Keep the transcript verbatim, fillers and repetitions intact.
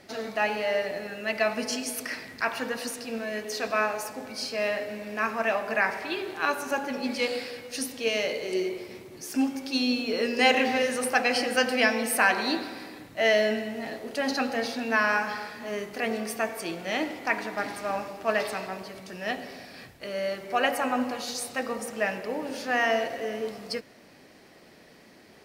Daje mega wycisk, a przede wszystkim trzeba skupić się na choreografii, a co za tym idzie, wszystkie smutki, nerwy zostawia się za drzwiami sali. Uczęszczam też na trening stacyjny, także bardzo polecam Wam, dziewczyny. Polecam Wam też z tego względu, że